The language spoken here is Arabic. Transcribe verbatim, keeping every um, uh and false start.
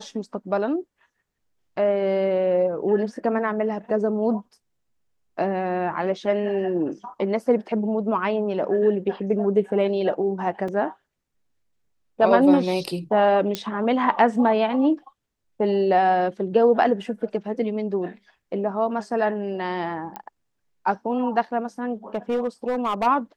مستقبلا. آه ونفسي كمان اعملها بكذا مود، آه علشان الناس اللي بتحب مود معين يلاقوه، اللي بيحب المود الفلاني يلاقوه، هكذا. اه كمان مش فهماكي. آه مش هعملها أزمة يعني في ال- في الجو بقى اللي بشوف في الكافيهات اليومين دول، اللي هو مثلا آه، اكون داخله مثلا كافيه وريستوران مع بعض،